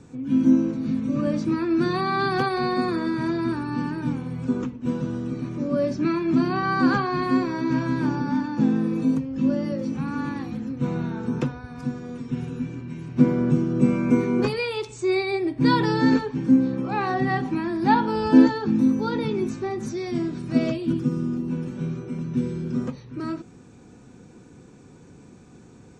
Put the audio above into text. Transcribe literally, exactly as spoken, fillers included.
Where's my mind? Where's my mind? Where's my mind? Maybe it's in the gutter where I left my lover. What an expensive fate. My